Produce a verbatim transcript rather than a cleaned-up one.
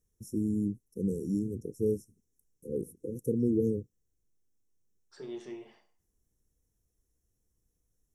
sí, de Medellín, entonces ay, va a estar muy bueno. Sí, sí.